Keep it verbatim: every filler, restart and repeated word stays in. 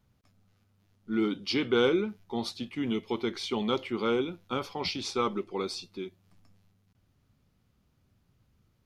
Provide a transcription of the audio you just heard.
Le djebel constitue une protection naturelle infranchissable pour la cité.